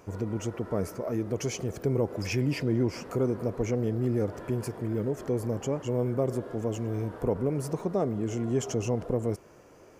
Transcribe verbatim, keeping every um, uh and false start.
do budżetu państwa, a jednocześnie w tym roku wzięliśmy już kredyt na poziomie miliard pięćset milionów, to oznacza, że mamy bardzo poważny problem z dochodami. Jeżeli jeszcze rząd Prawa